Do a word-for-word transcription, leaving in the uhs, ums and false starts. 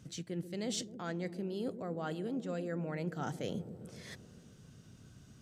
that you can finish on your commute or while you enjoy your morning coffee.